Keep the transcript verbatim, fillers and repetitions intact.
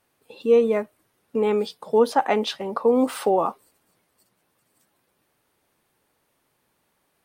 hier ja nämlich große Einschränkungen vor.